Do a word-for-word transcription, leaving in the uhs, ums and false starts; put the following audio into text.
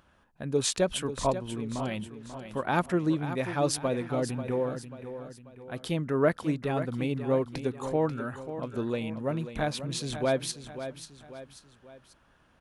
And those steps were probably mine, for after leaving the house by the garden door, I came directly down the main road to the corner of the lane, running past Missus Webb's.